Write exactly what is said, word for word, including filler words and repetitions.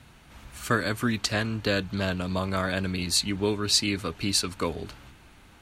For every ten dead men among our enemies you will receive a piece of gold.